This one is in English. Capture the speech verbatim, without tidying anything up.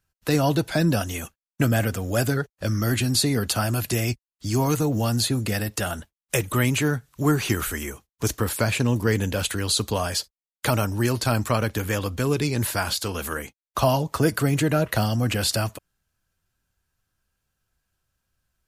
They all depend on you. No matter the weather, emergency, or time of day, you're the ones who get it done. At Grainger, we're here for you with professional-grade industrial supplies. Count on real-time product availability and fast delivery. Call, click Grainger dot com, or just stop by.